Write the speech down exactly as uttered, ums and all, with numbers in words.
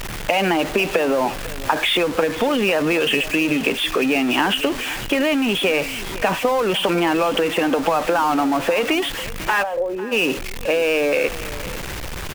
ένα επίπεδο αξιοπρεπούς διαβίωσης του ίδιου και της οικογένειάς του και δεν είχε καθόλου στο μυαλό του, έτσι να το πω απλά ο νομοθέτης, παραγωγή ε,